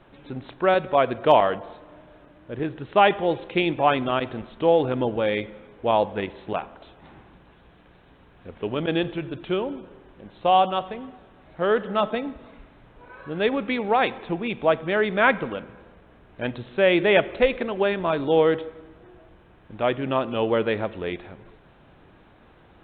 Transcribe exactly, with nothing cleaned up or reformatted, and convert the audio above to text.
and spread by the guards, that his disciples came by night and stole him away while they slept. If the women entered the tomb and saw nothing, heard nothing, then they would be right to weep like Mary Magdalene, and to say, "They have taken away my Lord, and I do not know where they have laid him."